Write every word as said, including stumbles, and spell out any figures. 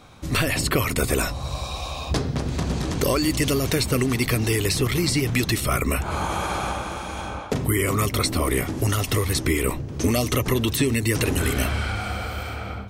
Beh, scordatela. Togliti dalla testa lumi di candele, sorrisi e Beauty Pharma. Qui è un'altra storia, un altro respiro, un'altra produzione di adrenalina.